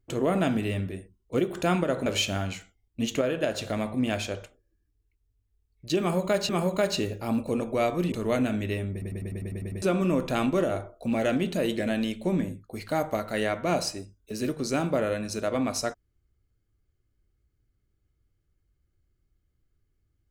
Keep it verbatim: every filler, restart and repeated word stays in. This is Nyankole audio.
torwana mirembe ori kutambura ku rushanju nikitwara dakika makumi ashatu jemaho kake maho kake aha mukono gwa buri torwana mirembe zamu notambura kumara mita igana n'ikumi kuhika paka ya basi eziri kuzambarara niziraba Masaka